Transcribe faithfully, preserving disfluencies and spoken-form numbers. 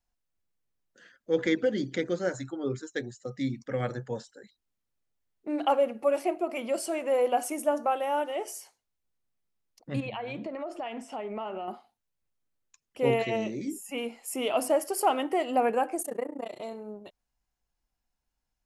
Ok, pero ¿y qué cosas así como dulces te gusta a ti probar de postre? Mm, A ver, por ejemplo, que yo soy de las Islas Baleares y ahí Ujú. tenemos la ensaimada. Ok, Que sí, sí, o sea, esto solamente la verdad que se vende en